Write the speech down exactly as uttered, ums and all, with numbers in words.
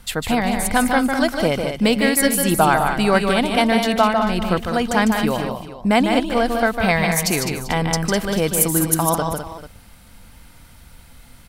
For parents come from CliffKid, makers of Z-Bar, the organic energy bar made for playtime fuel. Many at Cliff for parents too, and CliffKid salutes all the